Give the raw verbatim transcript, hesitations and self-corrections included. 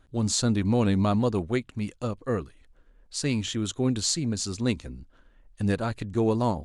One Sunday morning my mother waked me up early, saying she was going to see Missus Lincoln and that I could go along.